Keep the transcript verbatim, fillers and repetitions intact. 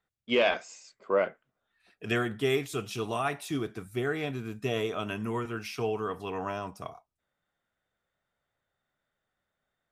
Yes, correct. They're engaged on July second at the very end of the day on the northern shoulder of Little Round Top.